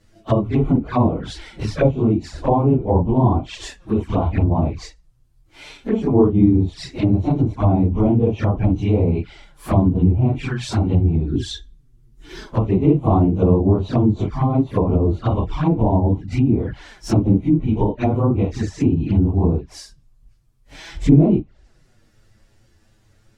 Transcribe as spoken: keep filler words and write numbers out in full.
of different colors, especially spotted or blotched with black and white. Here's the word used in a sentence by Brenda Charpentier from the New Hampshire Sunday News. What they did find, though, were some surprise photos of a piebald deer, something few people ever get to see in the woods. Too many